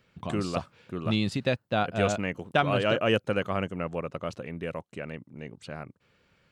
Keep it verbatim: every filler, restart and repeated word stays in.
kanssa. Kyllä, kyllä. Niin sit, että, Et jos niinku, tämmöstä... ajattelee kaksikymmentä vuoden takaista indie-rockia, niin, niin sehän